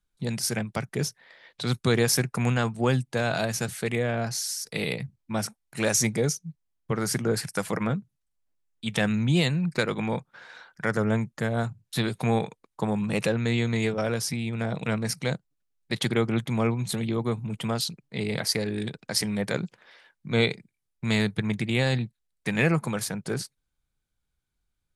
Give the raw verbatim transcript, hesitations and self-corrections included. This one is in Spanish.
y antes era en parques. Entonces podría ser como una vuelta a esas ferias eh, más clásicas, por decirlo de cierta forma. Y también, claro, como Rata Blanca se ve como, como metal medio medieval, así una, una mezcla. De hecho, creo que el último álbum, si no me equivoco, es mucho más eh, hacia el, hacia el metal. Me, me permitiría el tener a los comerciantes,